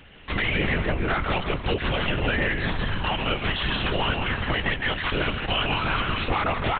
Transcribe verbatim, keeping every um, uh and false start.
Knock off the both of your legs. I'm the richest one. When it comes to the fun,